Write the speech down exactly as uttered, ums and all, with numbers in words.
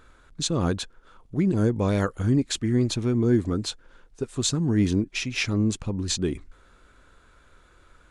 Besides, we know by our own experience of her movements that for some reason she shuns publicity.